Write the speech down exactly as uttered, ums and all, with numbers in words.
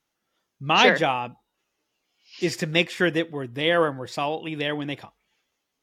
My sure. job is to make sure that we're there and we're solidly there when they come.